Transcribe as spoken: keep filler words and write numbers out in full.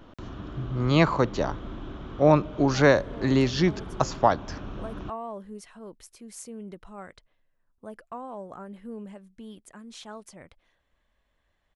Нехотя. Он уже лежит асфальт. Like all whose hopes too soon depart, like all on whom have beat unsheltered.